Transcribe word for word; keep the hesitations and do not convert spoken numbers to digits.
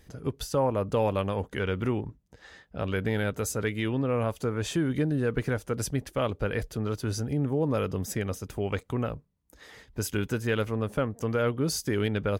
Uppsala, Dalarna och Örebro. Anledningen är att dessa regioner har haft över tjugo nya bekräftade smittfall per hundratusen invånare de senaste två veckorna. Beslutet gäller från den femtonde augusti och innebär att